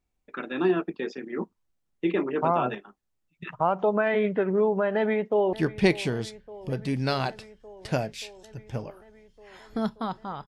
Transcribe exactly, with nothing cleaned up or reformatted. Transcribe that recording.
कर देना या फिर कैसे भी हो, ठीक है, मुझे बता हाँ देना। हाँ तो मैं इंटरव्यू मैंने भी तो Your pictures, but do not touch the pillar.